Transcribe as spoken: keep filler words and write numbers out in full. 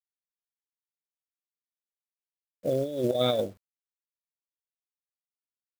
Ồ, wow!